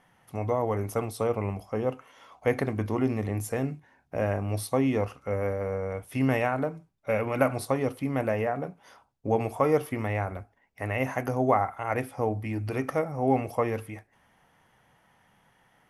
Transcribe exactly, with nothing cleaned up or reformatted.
في موضوع هو الإنسان مسير ولا مخير. وهي كانت بتقول إن الإنسان آه، مسير آه، فيما يعلم، آه، لا مسير فيما لا يعلم، ومخير فيما يعلم. يعني أي حاجة هو ع- عارفها وبيدركها هو مخير فيها.